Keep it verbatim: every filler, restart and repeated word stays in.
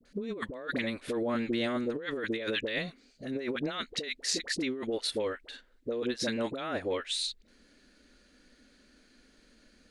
We were bargaining for one beyond the river the other day, and they would not take sixty rubles for it, though it is a Nogai horse.